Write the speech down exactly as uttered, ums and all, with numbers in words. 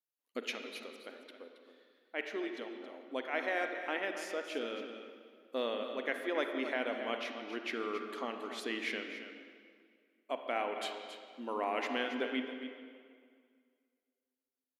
a chunk of stuff banked, but I truly don't know. Like, I had, I had such a, uh, like, I feel like we had a much richer conversation about Mirage Men that we,